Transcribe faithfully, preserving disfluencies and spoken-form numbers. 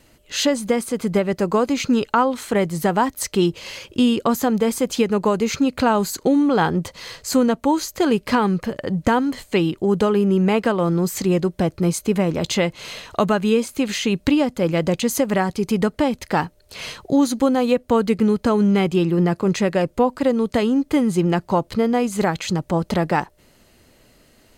šezdesetdevetogodišnji Alfred Zawadzki i osamdesetjednogodišnji Klaus Umland su napustili kamp Dampfi u dolini Megalon u srijedu petnaestog veljače, obavijestivši prijatelja da će se vratiti do petka. Uzbuna je podignuta u nedjelju, nakon čega je pokrenuta intenzivna kopnena i zračna potraga.